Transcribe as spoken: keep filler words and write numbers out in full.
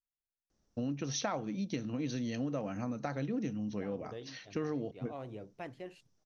从就是下午的一点钟一直延误到晚上的大概六点钟左右吧，就是我会也半天时